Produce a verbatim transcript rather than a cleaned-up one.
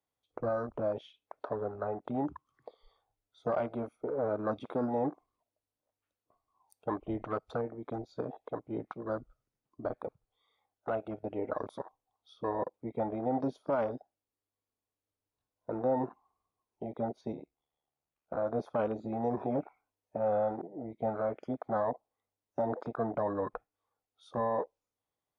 twelve dash twenty nineteen. So I give a logical name, complete website, we can say complete web backup, and I give the date also. So we can rename this file, and then you can see uh, this file is renamed here, and we can right click now and click on download. So